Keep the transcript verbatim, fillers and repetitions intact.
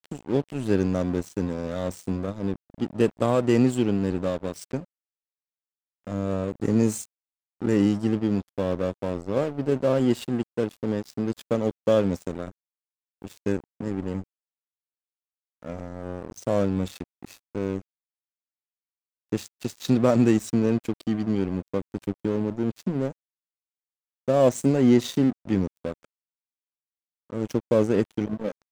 ot üzerinden besleniyor ya aslında. Hani bir de daha deniz ürünleri daha baskın. Ee, denizle ilgili bir mutfağı daha fazla var. Bir de daha yeşillikler işte mevsimde çıkan otlar mesela. İşte ne bileyim ee, sarmaşık işte çeşit çeşit. Şimdi ben de isimlerini çok iyi bilmiyorum mutfakta çok iyi olmadığım için de daha aslında yeşil bir mutfak. Öyle çok fazla et ürünü var.